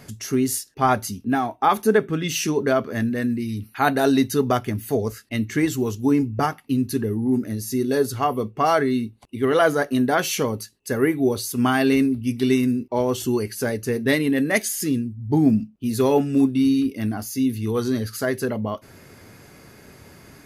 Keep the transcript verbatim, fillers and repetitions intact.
to Trace's party. Now, after the police showed up and then they had that little back and forth, and Trace was going back into the room and say, let's have a party, you can realize that in that shot, Tariq was smiling, giggling, all so excited. Then in the next scene, boom, he's all moody and as if he wasn't excited about